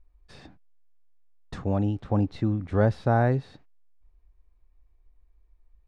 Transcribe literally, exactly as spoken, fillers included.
twenty, twenty-two dress size.